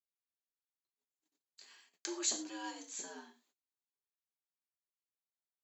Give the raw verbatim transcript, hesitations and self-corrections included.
тоже нравится